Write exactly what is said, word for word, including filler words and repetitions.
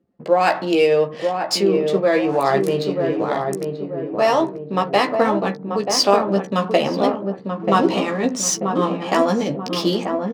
brought you brought to you to where you are and to made to you who where you you are are. and made you who you are. Well, my background Well, would, my would start background would, with my would family, start with my my family, parents, my um, Helen parents, and um, Keith. Helen